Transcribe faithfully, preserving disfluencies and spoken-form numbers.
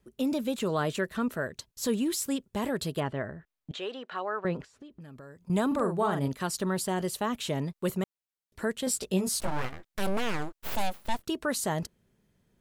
individualize your comfort so you sleep better together. J D Power ranks Sleep Number number one in customer satisfaction with purchased in-store. And now, save fifty percent